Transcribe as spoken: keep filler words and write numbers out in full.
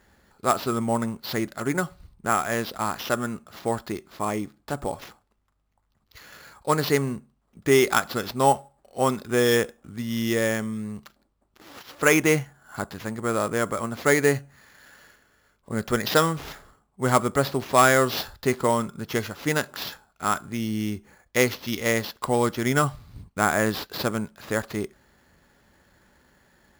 That's at the Morningside Arena. That is a seven forty-five tip-off. On the same day, actually it's not, on the the um, Friday, had to think about that there, but on the Friday, on the twenty-seventh, we have the Bristol Flyers take on the Cheshire Phoenix at the S G S College Arena. That is seven thirty.